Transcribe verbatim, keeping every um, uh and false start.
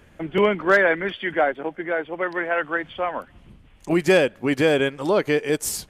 I'm doing great. I missed you guys. I hope you guys, hope everybody had a great summer. We did. We did. And look, it, it's